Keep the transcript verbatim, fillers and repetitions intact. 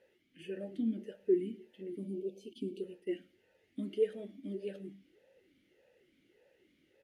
Je l'entends m'interpeller d'une voix robotique et autoritaire. « Enguerrand, Enguerrand.